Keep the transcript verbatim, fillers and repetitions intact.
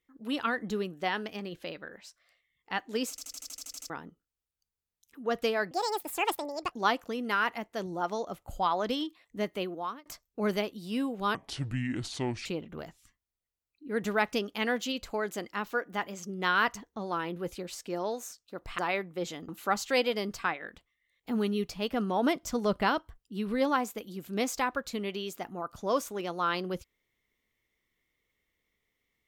we aren't doing them any favors. At least run. What they are getting is the service they need, but likely not at the level of quality that they want or that you want to be associated with. You're directing energy towards an effort that is not aligned with your skills, your desired vision. I'm frustrated and tired. And when you take a moment to look up, you realize that you've missed opportunities that more closely align with